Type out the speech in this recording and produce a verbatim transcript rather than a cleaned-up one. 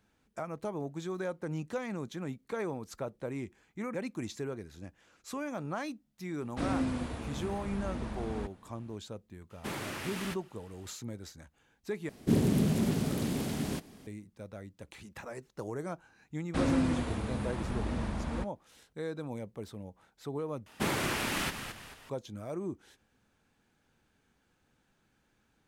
あの多分屋上でやったにかいのうちのいっかいを使ったりいろいろやりくりしてるわけですね。そういうのがないっていうのが非常になんかこう感動したっていうか、テーブルドッグは俺おすすめですね。ぜひいただいたいただいた俺がユニバーサルミュージックに代理するわけなんですけども、えー、でもやっぱりそのそこは価値のある